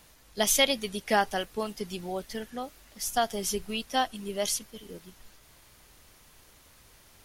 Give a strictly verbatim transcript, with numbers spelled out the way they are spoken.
La serie dedicata al ponte di Waterloo è stata eseguita in diversi periodi.